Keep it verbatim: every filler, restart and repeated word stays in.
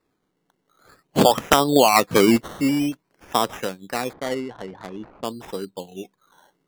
學生話佢知發祥街西係喺深水埗